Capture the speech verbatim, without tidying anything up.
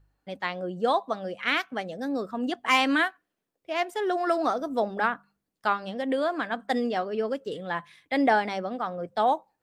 này toàn người dốt và người ác và những cái người không giúp em á, thì em sẽ luôn luôn ở cái vùng đó. Còn những cái đứa mà nó tin vào vô cái chuyện là trên đời này vẫn còn người tốt,